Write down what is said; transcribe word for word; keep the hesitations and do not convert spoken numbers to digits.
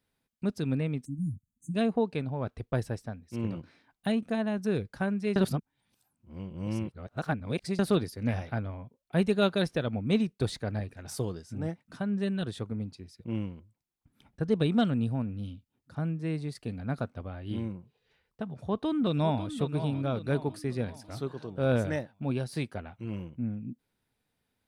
陸奥宗光に治外法権の方は撤廃させたんですけど、うん、相変わらず関税調査うんうん、だからね、そうですよね、はい、あの相手側からしたらもうメリットしかないから、そうですね、うん、完全なる植民地ですよ、うん、例えば今の日本に関税自主権がなかった場合、うん、多分ほとんどの食品が外国製じゃないですか。そういうことなんですね、うん、もう安いから、うんうん、